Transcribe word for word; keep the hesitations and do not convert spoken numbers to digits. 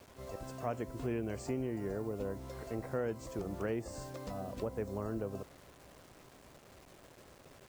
It's a project completed in their senior year where they're encouraged to embrace uh, what they've learned over the